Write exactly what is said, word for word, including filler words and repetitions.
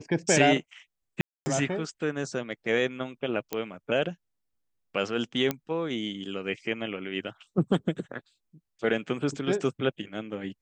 que esperar. Sí, sí, Salvaje. justo en eso me quedé, nunca la pude matar. Pasó el tiempo y lo dejé en el olvido. Pero entonces tú lo Usted, estás platinando ahí.